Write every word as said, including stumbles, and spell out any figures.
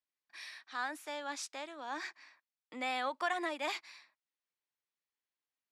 反省はしてるわ。ねえ、怒らないで。